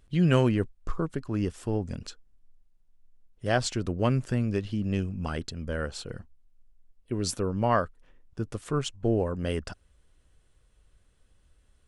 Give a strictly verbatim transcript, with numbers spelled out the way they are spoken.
You know you're perfectly effulgent." He asked her the one thing that he knew might embarrass her. It was the remark that the first bore made to